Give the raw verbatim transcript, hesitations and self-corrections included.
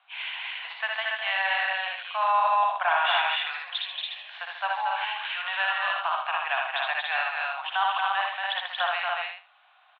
Vy jste teď Jitko oprášil sestavu Universal Underground, tak možná pojďme představit